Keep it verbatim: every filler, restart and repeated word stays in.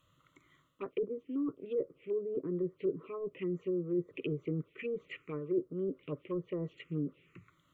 But it is not yet fully understood how cancer risk is increased by red meat or processed meat.